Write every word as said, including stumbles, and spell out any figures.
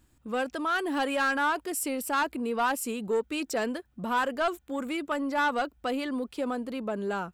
वर्तमान हरियाणाक सिरसाक निवासी गोपी चन्द भार्गव पूर्वी पंजाबक पहिल मुख्यमन्त्री बनलाह।